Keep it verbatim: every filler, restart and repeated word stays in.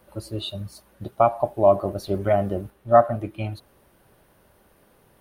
acquisitions, the PopCap logo was rebranded, dropping the game's